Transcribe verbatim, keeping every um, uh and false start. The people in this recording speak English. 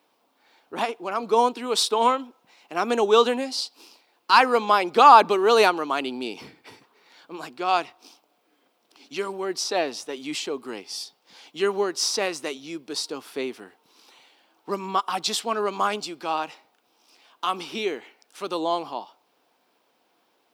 right? When I'm going through a storm and I'm in a wilderness, I remind God, but really I'm reminding me. I'm like, God, your word says that you show grace. Your word says that you bestow favor. Remi- I just want to remind you, God, I'm here for the long haul.